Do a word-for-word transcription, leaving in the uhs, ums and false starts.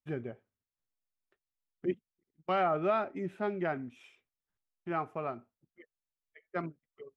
Rize'de. Ve bayağı da insan gelmiş falan falan. Reklam.